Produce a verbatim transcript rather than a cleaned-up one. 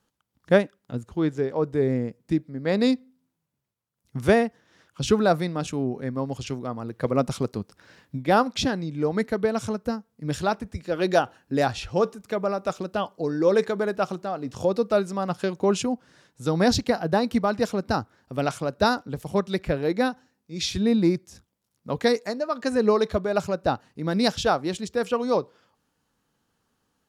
אוקיי? אז קחו את זה עוד טיפ ממני, וחשוב להבין משהו מאוד מאוד חשוב גם על קבלת החלטות. גם כשאני לא מקבל החלטה, אם החלטתי כרגע להשהות את קבלת ההחלטה, או לא לקבל את ההחלטה, לדחות אותה לזמן אחר כלשהו, זה אומר שעדיין קיבלתי החלטה, אבל החלטה, לפחות לכרגע, היא שלילית. אוקיי? אין דבר כזה לא לקבל החלטה. אם אני עכשיו, יש לי שתי אפשרויות,